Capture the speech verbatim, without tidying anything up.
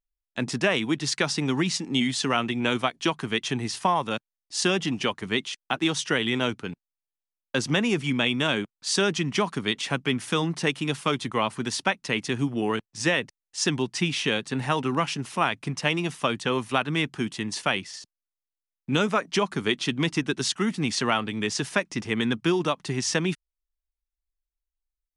And today we're discussing the recent news surrounding Novak Djokovic and his father, Sergen Djokovic, at the Australian Open. As many of you may know, Sergen Djokovic had been filmed taking a photograph with a spectator who wore a Z symbol t-shirt and held a Russian flag containing a photo of Vladimir Putin's face. Novak Djokovic admitted that the scrutiny surrounding this affected him in the build-up to his semi